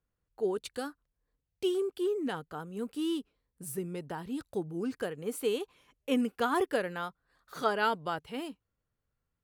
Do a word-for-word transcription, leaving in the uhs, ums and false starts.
Coach کا team کی ناکامیوں کی ذمہ داری قبول کرنے سے انکار کرنا خراب بات ہے۔